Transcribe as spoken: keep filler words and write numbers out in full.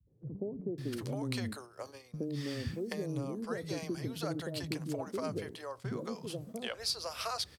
Point kicker, I mean, in uh, pregame, he was out there kicking forty-five, fifty-yard field goals. Yep. This is a high school.